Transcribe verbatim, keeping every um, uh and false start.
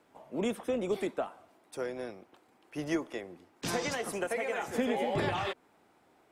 우리 숙소에는 이것도 있다. 저희는 비디오 게임기. 세 개나 있습니다. 세 개나. 세 개.